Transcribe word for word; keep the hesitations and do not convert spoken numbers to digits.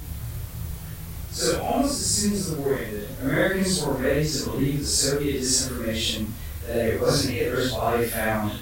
So almost as soon as the war ended, Americans were ready to believe the Soviet disinformation that it wasn't Hitler's body found